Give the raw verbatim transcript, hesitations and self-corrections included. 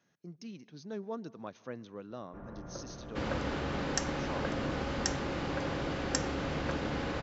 Indeed, it was no wonder that my friends were alarmed and insisted on letting me inside.